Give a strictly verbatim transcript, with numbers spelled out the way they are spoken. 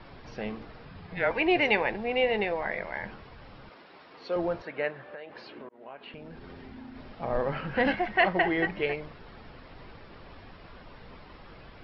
Same. Yeah, we need a new one. We need a new WarioWare. So once again, thanks for watching our, our weird game.